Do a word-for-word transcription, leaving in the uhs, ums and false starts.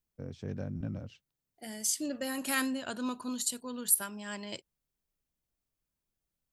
e, şeyler neler? Ee, şimdi ben kendi adıma konuşacak olursam yani